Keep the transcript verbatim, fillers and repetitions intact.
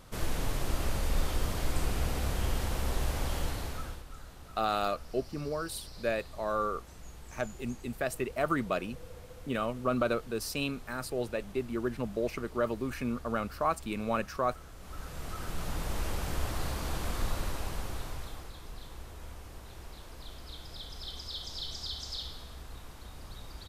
Uh, opium wars that are have in, infested everybody, you know, run by the, the same assholes that did the original Bolshevik revolution around Trotsky and wanted Trotsky.